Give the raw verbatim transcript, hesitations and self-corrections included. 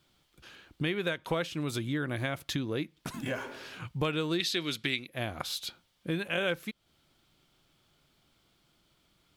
maybe that question was a year and a half too late. Yeah. But at least it was being asked. And, and I feel